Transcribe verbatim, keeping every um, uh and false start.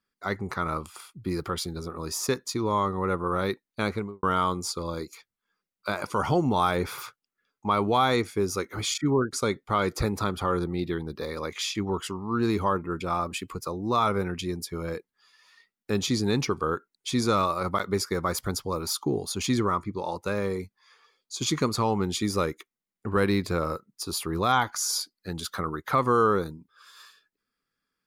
I can kind of be the person who doesn't really sit too long or whatever, right? And I can move around. So like uh, for home life, my wife is like, I mean, she works like probably ten times harder than me during the day. Like she works really hard at her job. She puts a lot of energy into it. And she's an introvert. She's a, a basically a vice principal at a school. So she's around people all day. So she comes home and she's like ready to just relax and just kind of recover. And